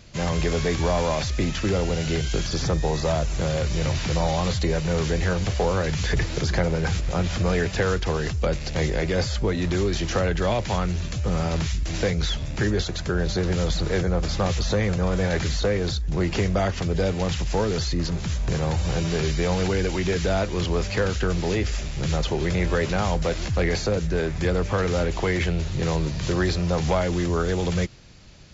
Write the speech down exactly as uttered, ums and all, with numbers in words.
now and give a big rah-rah speech. We got to win a game. It's as simple as that. Uh, you know, in all honesty, I've never been here before. I, it was kind of an unfamiliar territory. But I, I guess what you do is you try to draw upon um, things, previous experience, even if, even if it's not the same. The only thing I could say is we came back from the dead once before this season, you know, and the, the only way that we did that was with character and belief, and that's what we need right now. But like I said, the, the other part of that equation, you know, the, the reason that why we were able to make